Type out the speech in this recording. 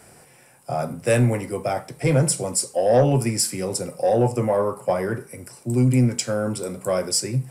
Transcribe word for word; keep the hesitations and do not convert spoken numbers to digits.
Uh, then when you go back to payments, once all of these fields and all of them are required, including the terms and the privacy,